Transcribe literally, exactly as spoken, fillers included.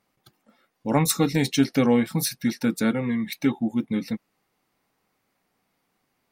Уран зохиолын хичээл дээр уяхан сэтгэлтэй зарим эмэгтэй хүүхэд нулимс байдаг.